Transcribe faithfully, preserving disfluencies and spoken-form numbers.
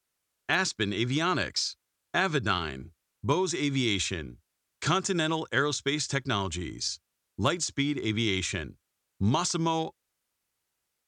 Aspen Avionics, Avidyne, Bose Aviation, Continental Aerospace Technologies, Lightspeed Aviation, Massimo